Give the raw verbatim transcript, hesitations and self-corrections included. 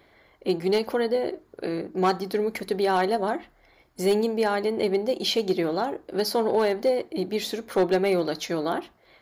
E, Güney Kore'de e, maddi durumu kötü bir aile var. Zengin bir ailenin evinde işe giriyorlar ve sonra o evde e, bir sürü probleme yol açıyorlar.